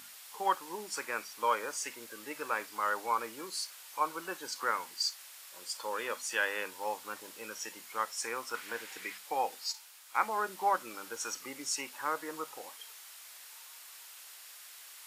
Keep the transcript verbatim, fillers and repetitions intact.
Court rules against lawyers seeking to legalize marijuana use on religious grounds. And story of C I A involvement in inner-city drug sales admitted to be false. I'm Oren Gordon, and this is B B C Caribbean Report.